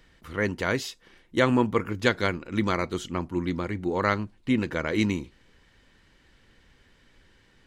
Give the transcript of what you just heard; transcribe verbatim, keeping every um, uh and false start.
franchise yang memperkerjakan lima ratus enam puluh lima ribu orang di negara ini.